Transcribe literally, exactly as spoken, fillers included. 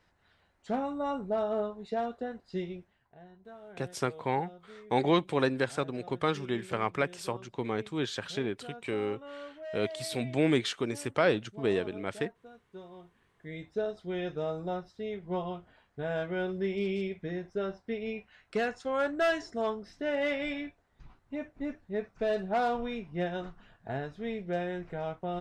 quatre cinq ans. En gros, pour l'anniversaire de mon copain, je voulais lui faire un plat qui sort du commun et tout, et je cherchais des trucs euh, euh, qui sont bons mais que je connaissais pas, et du coup, bah, il y avait le mafé. Greets us with a lusty roar. Merrily bids us be. Guests for a nice long stay. Hip hip hip and how we yell as we break our